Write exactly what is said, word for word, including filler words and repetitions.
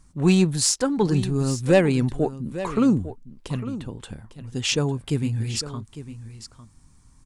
We've stumbled We've into a very into important a very clue, important Kennedy clue, told her, Kennedy with a show of giving her his confidence.